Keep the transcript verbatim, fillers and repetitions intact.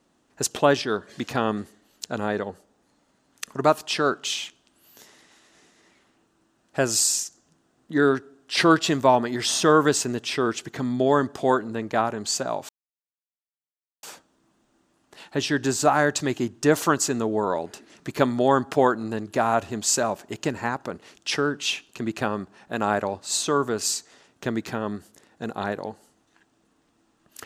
Has pleasure become an idol? What about the church? Has your church involvement, your service in the church become more important than God himself? Has your desire to make a difference in the world become more important than God himself? It can happen. Church can become an idol. Service can become an idol.